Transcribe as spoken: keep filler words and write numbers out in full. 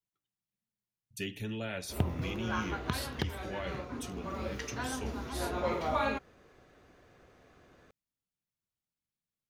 They can last for many years if wired to an electric source.